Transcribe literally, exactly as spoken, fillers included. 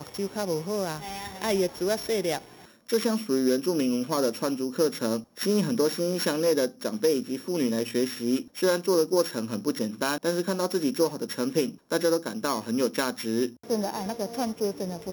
就较无好啊，啊伊的竹啊碎了。这项属于原住民文化的穿竹课程，吸引很多新义乡内的长辈以及妇女来学习。虽然做的过程很不简单，但是看到自己做好的成品，大家都感到很有价值。真的哎，那个穿竹真的不